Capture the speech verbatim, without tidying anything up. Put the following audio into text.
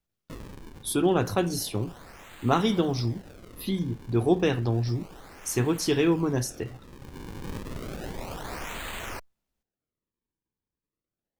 Selon la tradition, Marie d'Anjou, fille de Robert d'Anjou, s'est retirée au monastère.